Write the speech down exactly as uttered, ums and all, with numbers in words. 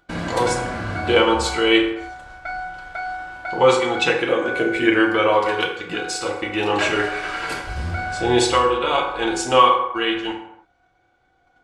I'll demonstrate. I was going to check it on the computer, but I'll get it to get stuck again, I'm sure. So then you start it up and it's not raging.